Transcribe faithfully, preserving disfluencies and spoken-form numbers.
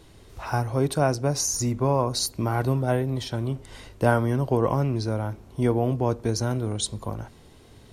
پرهای تو از بس زیباست مردم برای نشانی در میان قرآن میذارن یا با اون باد بزن درست میکنن.